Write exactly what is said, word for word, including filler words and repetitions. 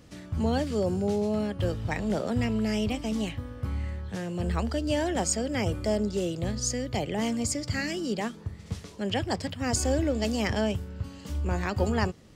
Mới vừa mua được khoảng nửa năm nay đó cả nhà. à, Mình không có nhớ là sứ này tên gì nữa, sứ Đài Loan hay sứ Thái gì đó. Mình rất là thích hoa sứ luôn cả nhà ơi. Mà Thảo cũng làm